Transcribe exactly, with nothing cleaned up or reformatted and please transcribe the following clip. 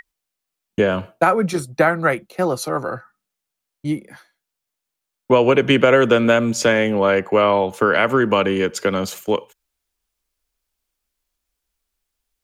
Yeah. That would just downright kill a server. You... Well, would it be better than them saying, like, well, for everybody, it's going to flip?